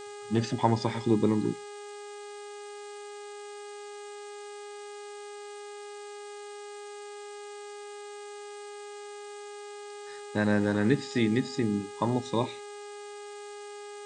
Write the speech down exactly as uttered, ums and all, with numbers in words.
نفسي محمد صلاح ياخد البالون دور. ده انا ده انا نفسي نفسي ان محمد صلاح